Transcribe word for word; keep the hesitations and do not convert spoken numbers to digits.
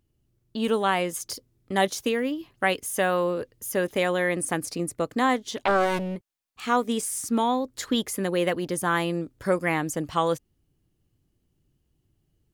utilized nudge theory, right? So so Thaler and Sunstein's book Nudge on how these small tweaks in the way that we design programs and policies